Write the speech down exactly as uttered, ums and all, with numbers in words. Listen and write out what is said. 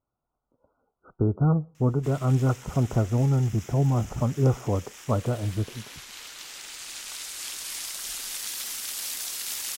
Später wurde der Ansatz von Personen wie Thomas von Erfurt weiterentwickelt.